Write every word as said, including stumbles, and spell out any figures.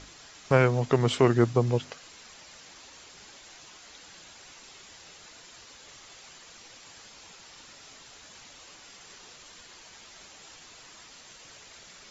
ايوه ممكن مشهور جدا برضه.